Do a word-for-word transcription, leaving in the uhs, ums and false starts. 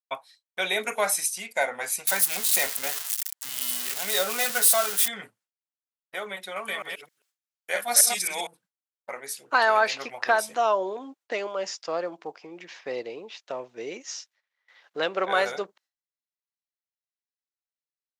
Eu lembro que eu assisti, cara, mas assim, faz muito tempo, né? E eu não lembro a história do filme. Realmente, eu não lembro. Até vou assistir de novo. Pra ver se eu ah, eu acho que cada um tem uma história um pouquinho diferente, talvez. Lembro mais uhum. do